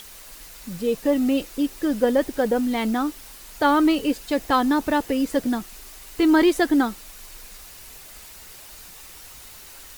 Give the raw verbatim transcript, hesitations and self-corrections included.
जेकर में इक गलत कदम लैन्नां तां में इस चट्टाना परा पेई सकनां ते मरी सकनां।